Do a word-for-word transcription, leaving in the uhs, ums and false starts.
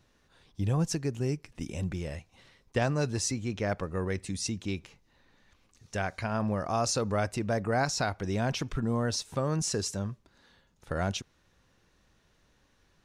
You know what's a good league? The N B A. Download the SeatGeek app or go right to SeatGeek dot com. We're also brought to you by Grasshopper, the entrepreneur's phone system for entrepreneurs.